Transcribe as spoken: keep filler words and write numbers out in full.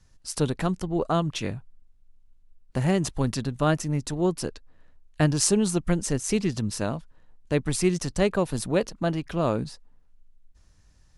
stood a comfortable armchair. The hands pointed invitingly towards it, and as soon as the prince had seated himself, they proceeded to take off his wet, muddy clothes.